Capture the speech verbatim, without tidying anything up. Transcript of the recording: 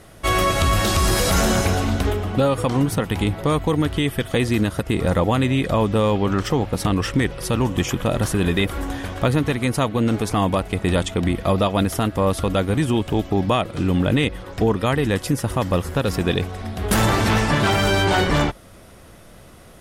د خبرونو سرټکی په کورمه کې فرقای زینه خطي روان دي او د وژل شو کسانو شمیر څلور د شوته رسیدلې دي. پاکستان تحریک انصاف ګوندن په اسلام آباد کې احتجاج کوي او د افغانستان په سوداګریزو توکو بار لومړنۍ اورګاډي له چین څخه بلخ ته رسیدلې.